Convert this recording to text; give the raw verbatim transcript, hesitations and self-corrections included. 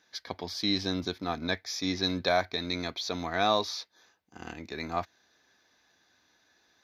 next couple seasons, if not next season, Dak ending up somewhere else, uh, getting off